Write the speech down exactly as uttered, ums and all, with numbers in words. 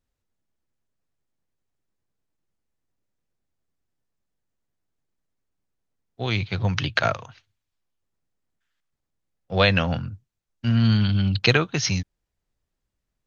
Uy, qué complicado. Bueno, mm, creo que sí.